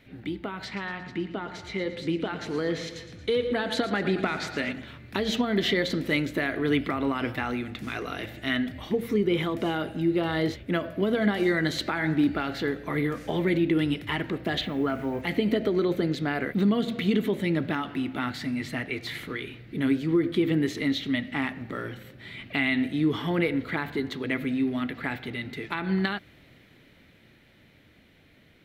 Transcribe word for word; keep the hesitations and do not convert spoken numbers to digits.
Beatbox hack, beatbox tips, beatbox list. It wraps up my beatbox thing. I just wanted to share some things that really brought a lot of value into my life, and hopefully they help out you guys. You know, whether or not you're an aspiring beatboxer or you're already doing it at a professional level, I think that the little things matter. The most beautiful thing about beatboxing is that it's free. You know, you were given this instrument at birth, and you hone it and craft it into whatever you want to craft it into. I'm not